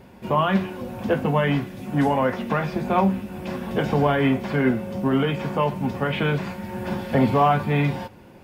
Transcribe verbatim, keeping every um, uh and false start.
Five, it's the way you want to express yourself. It's a way to release yourself from pressures, anxieties.